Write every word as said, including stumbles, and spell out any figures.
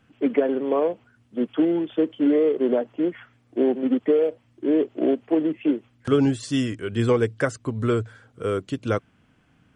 également de tout ce qui est relatif aux militaires et aux policiers. L'ONUCI, disons les casques bleus, euh, quittent la